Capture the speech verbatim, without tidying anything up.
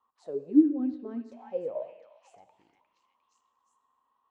"So you want my tail," said he.